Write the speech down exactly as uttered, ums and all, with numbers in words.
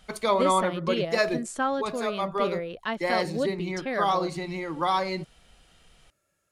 What's going this on, everybody? Idea, Devin, what's up, my brother? Theory, I Daz felt is would in be here. Terrible. Crawley's in here. Ryan.